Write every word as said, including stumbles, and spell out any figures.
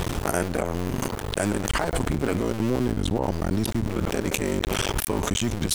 And um, and then the type of people that go in the morning as well, man. These people are dedicated, focused. You can just